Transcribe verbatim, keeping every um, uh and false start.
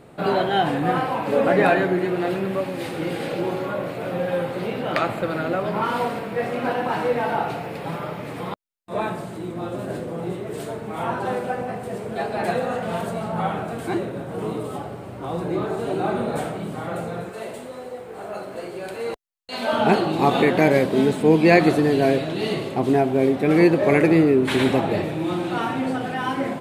आगे आगे वीडियो बना लेंगे बाबू, बात से बना ला ऑपरेटर है तो ये सो गया, किसी ने जाए अपने आप गाड़ी चल गई तो पलट गई, उसी में दब गया।